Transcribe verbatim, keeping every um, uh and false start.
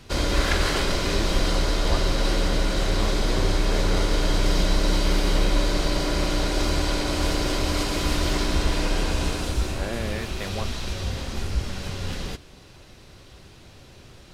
É, tem uma...